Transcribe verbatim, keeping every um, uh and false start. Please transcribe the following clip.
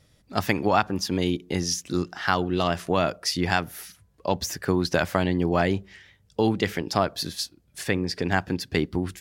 I think what happened to me is how life works. You have obstacles that are thrown in your way. All different types of things can happen to people.